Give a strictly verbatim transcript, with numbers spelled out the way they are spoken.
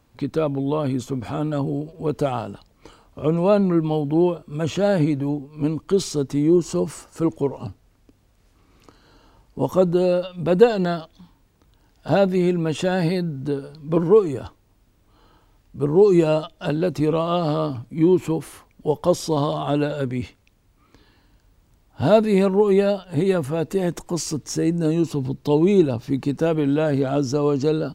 كتاب الله سبحانه وتعالى. عنوان الموضوع: مشاهد من قصة يوسف في القرآن. وقد بدأنا هذه المشاهد بالرؤيا بالرؤيا التي رآها يوسف وقصها على أبيه. هذه الرؤيا هي فاتحة قصة سيدنا يوسف الطويلة في كتاب الله عز وجل،